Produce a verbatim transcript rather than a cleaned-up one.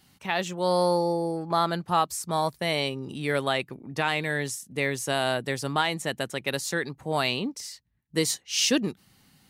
casual mom and pop small thing, you're like diners, there's a, there's a mindset that's like at a certain point, this shouldn't